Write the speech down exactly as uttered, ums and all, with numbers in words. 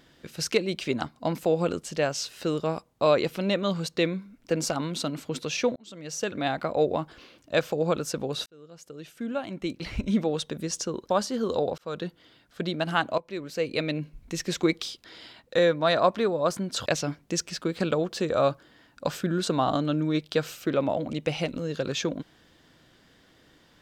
forskellige kvinder om forholdet til deres fædre, og jeg fornemmede hos dem den samme sådan frustration, som jeg selv mærker over, at forholdet til vores fædre stadig fylder en del i vores bevidsthed. Frossighed over for det, fordi man har en oplevelse af, jamen, det skal sgu ikke. Øh, og jeg oplever også en, altså, det skal sgu ikke have lov til at, at fylde så meget, når nu ikke jeg føler mig ordentligt behandlet i relation.